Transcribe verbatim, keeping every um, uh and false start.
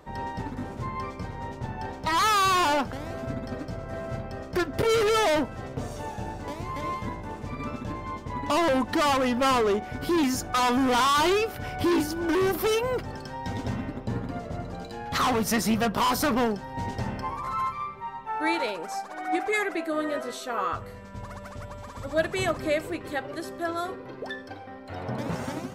¡Ah! ¡Pepino! Oh, golly molly! He's alive? He's moving? How is this even possible? Greetings. You appear to be going into shock. Would it be okay if we kept this pillow?